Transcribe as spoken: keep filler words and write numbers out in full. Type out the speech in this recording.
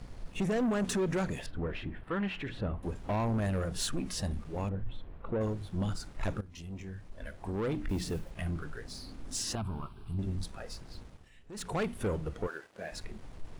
She then went to a druggist, where she furnished herself with all manner of sweet-scented waters, cloves, musk, pepper, ginger, and a great piece of ambergris, several other Indian spices. This quite filled the porter's basket,